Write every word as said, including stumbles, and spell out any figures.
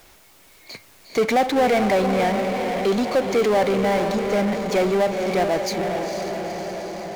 Teklatuaren gainean, helikopteroarena egiten jaioak dira batzu.